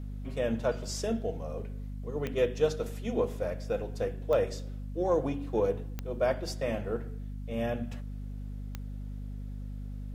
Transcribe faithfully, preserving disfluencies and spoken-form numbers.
We can touch a simple mode where we get just a few effects that will take place, or we could go back to standard and